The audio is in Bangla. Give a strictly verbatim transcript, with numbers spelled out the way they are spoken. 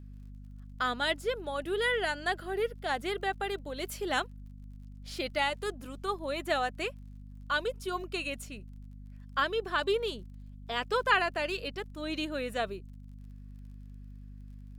আমার যে মডুলার রান্নাঘরের কাজের ব্যাপারে বলেছিলাম, সেটা এত দ্রুত হয়ে যাওয়াতে আমি চমকে গেছি! আমি ভাবিনি এত তাড়াতাড়ি এটা তৈরি হয়ে যাবে!